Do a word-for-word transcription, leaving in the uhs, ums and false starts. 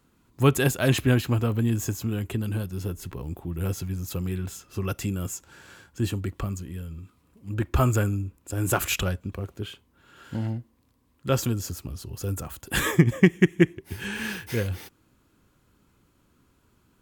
Wollte es erst einspielen, habe ich gemacht, aber wenn ihr das jetzt mit euren Kindern hört, ist halt super uncool. Da hörst du, wie so zwei Mädels, so Latinas, sich um Big Pun so ihren, um Big Pun seinen, seinen Saft streiten praktisch. Mhm. Lassen wir das jetzt mal so, sein Saft. Ja.